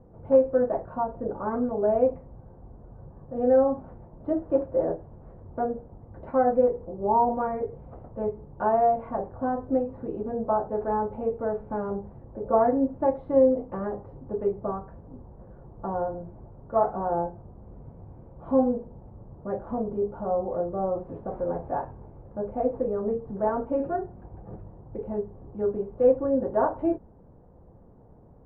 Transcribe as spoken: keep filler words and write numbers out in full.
paper that costs an arm and a leg. You know, just get this from Target, Walmart. There's, I had classmates who even bought their brown paper from the garden section at the big box um, gar, uh, home, like Home Depot or Lowe's or something like that. Okay, so you'll need some brown paper because you'll be stapling the dot paper.